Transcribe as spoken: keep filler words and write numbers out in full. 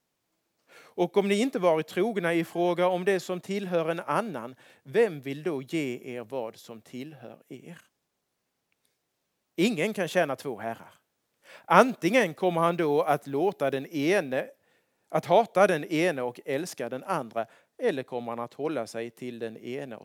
Och om ni inte varit trogna i fråga om det som tillhör en annan, vem vill då ge er vad som tillhör er? Ingen kan tjäna två herrar. Antingen kommer han då att låta den ene, att hata den ene och älska den andra, eller kommer han att hålla sig till den ene